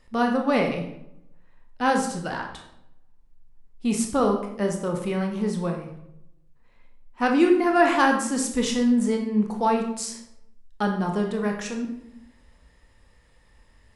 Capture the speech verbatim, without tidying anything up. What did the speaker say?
By the way, as to that," he spoke as though feeling his way, "have you never had suspicions in quite another direction?"